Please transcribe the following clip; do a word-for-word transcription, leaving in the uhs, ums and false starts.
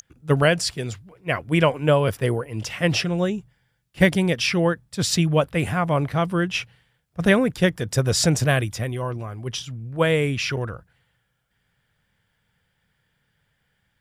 the Redskins, now we don't know if they were intentionally kicking it short to see what they have on coverage, but they only kicked it to the Cincinnati ten-yard line, which is way shorter.